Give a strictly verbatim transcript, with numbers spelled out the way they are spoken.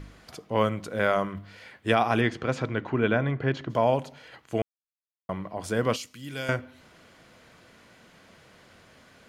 Und ähm, ja, AliExpress hat eine coole Landingpage gebaut, wo man ähm, auch selber Spiele